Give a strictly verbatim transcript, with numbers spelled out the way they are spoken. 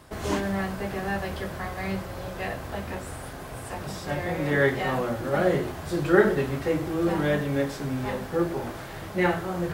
Around together, like your primary, then you get like a secondary, secondary yeah. color. Right. It's a derivative. You take blue yeah. and red, you mix them, and you yeah. get purple. Now, on the